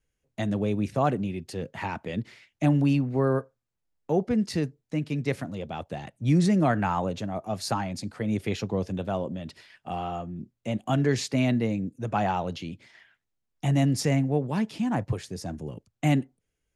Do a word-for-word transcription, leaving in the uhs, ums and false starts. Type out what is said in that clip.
and the way we thought it needed to happen. And we were open to thinking differently about that, using our knowledge and our, of science and craniofacial growth and development, um, and understanding the biology, and then saying, well, why can't I push this envelope? And